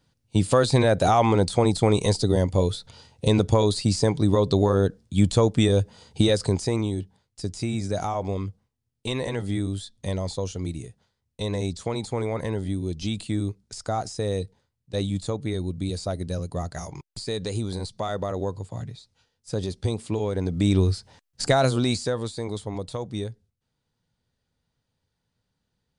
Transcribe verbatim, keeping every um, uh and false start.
He first hinted at the album in a twenty twenty Instagram post. In the post, he simply wrote the word utopia. He has continued to tease the album in interviews and on social media. In a twenty twenty-one interview with G Q, Scott said that Utopia would be a psychedelic rock album. He said that he was inspired by the work of artists such as Pink Floyd and the Beatles. Scott has released several singles from Utopia,